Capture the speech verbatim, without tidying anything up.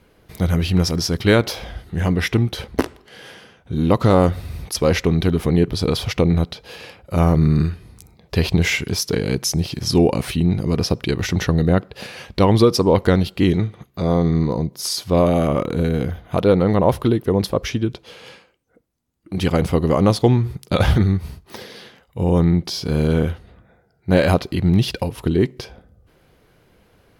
Dann habe ich ihm das alles erklärt. Wir haben bestimmt locker zwei Stunden telefoniert, bis er das verstanden hat. Ähm, technisch ist er ja jetzt nicht so affin, aber das habt ihr ja bestimmt schon gemerkt. Darum soll es aber auch gar nicht gehen. Ähm, und zwar äh, hat er dann irgendwann aufgelegt, wir haben uns verabschiedet. Die Reihenfolge war andersrum. Ähm, und äh, naja, er hat eben nicht aufgelegt.